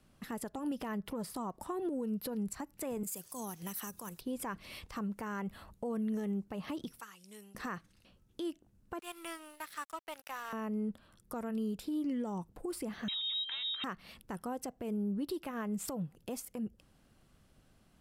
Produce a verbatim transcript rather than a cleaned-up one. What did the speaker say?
ค่ะจะต้องมีการตรวจสอบข้อมูลจนชัดเจนเสียก่อนนะคะก่อนที่จะทำการโอนเงินไปให้อีกฝ่ายหนึ่งค่ะอีกประเด็นหนึ่งนะคะก็เป็นการกรณีที่หลอกผู้เสียหายค่ะแต่ก็จะเป็นวิธีการส่ง เอส เอ็ม